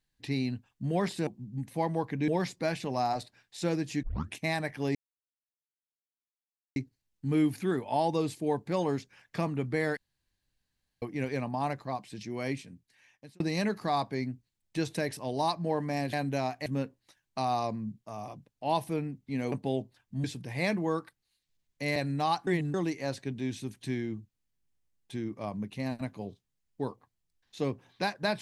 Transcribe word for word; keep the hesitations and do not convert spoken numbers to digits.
more so, far more could do, more specialized, so that you mechanically move through. All those four pillars come to bear, you know, in a monocrop situation. And so the intercropping just takes a lot more management, and uh, um, uh, often, you know, simple use of the handwork, and not nearly as conducive to to uh, mechanical work. So that that's